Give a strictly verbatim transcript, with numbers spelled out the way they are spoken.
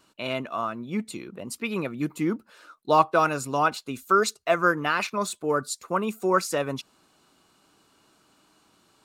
and on YouTube. And speaking of YouTube, Locked On has launched the first ever national sports twenty-four seven